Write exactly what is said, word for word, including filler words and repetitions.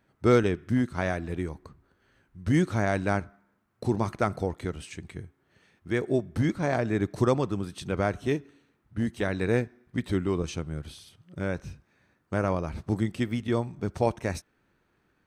Böyle büyük hayalleri yok. Büyük hayaller kurmaktan korkuyoruz çünkü. Ve o büyük hayalleri kuramadığımız için de belki büyük yerlere bir türlü ulaşamıyoruz. Evet, merhabalar. Bugünkü videom ve podcast